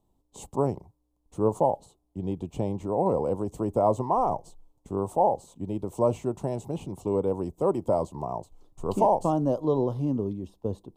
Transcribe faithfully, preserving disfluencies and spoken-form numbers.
Spring. True or false? You need to change your oil every three thousand miles. True or false? You need to flush your transmission fluid every thirty thousand miles. True or false? Can't find that little handle you're supposed to